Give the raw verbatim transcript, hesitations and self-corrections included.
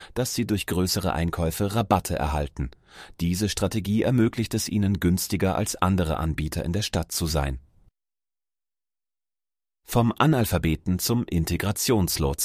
dass sie durch größere Einkäufe Rabatte erhalten. Diese Strategie ermöglicht es ihnen, günstiger als andere Anbieter in der Stadt zu sein. Vom Analphabeten zum Integrationslotsen.